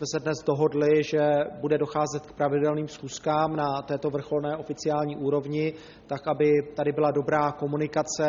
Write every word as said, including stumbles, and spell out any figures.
jsme se dnes dohodli, že bude docházet k pravidelným schůzkám na této vrcholné oficiální úrovni, tak aby tady byla dobrá komunikace